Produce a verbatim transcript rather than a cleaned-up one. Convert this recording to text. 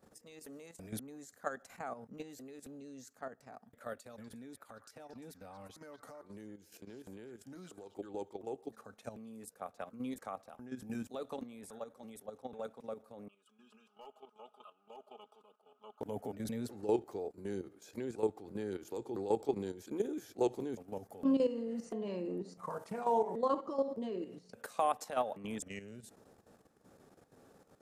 News, news, news, news cartel, news, news, news cartel, cartel, news, news cartel, news dollars, news, news, news, news, local, local, local cartel, news cartel, news cartel, news, news, local news, local news, local, local, local news, news, news, local, local, local, local, local, local news, news, local news, news, local news, local, local news, news, local news, local news, news, cartel, local news, cartel, news, news.